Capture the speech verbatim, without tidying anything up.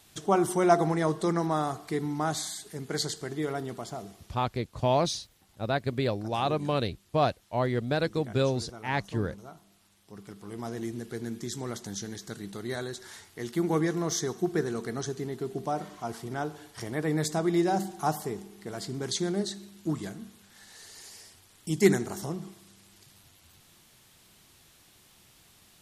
¿Cuál fue la comunidad autónoma que más empresas perdió el año pasado? Pocket costs. Now that could be a lot of money, but are your medical bills accurate? Porque el problema del independentismo, las tensiones territoriales, el que un gobierno se ocupe de lo que no se tiene que ocupar, al final genera inestabilidad, hace que las inversiones huyan. Y tienen razón.